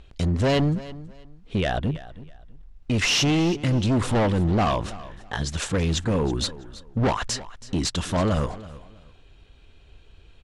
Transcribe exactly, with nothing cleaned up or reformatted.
And then, he added, if she and you fall in love, as the phrase goes, what is to follow?